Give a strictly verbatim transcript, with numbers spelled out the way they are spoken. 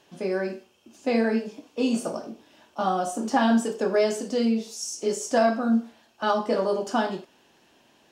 very, very easily. Uh, sometimes if the residue is stubborn, I'll get a little tiny